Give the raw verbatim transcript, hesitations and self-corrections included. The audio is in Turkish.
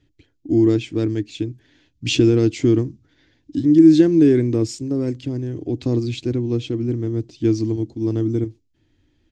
uğraş vermek için bir şeyler açıyorum. İngilizcem de yerinde aslında. Belki hani o tarz işlere bulaşabilirim. Evet, yazılımı kullanabilirim.